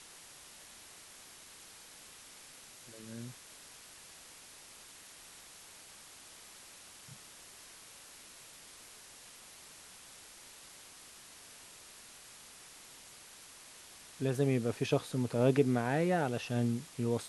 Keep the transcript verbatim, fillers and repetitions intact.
إمم. لازم يبقى في شخص متواجد معايا علشان يوصّل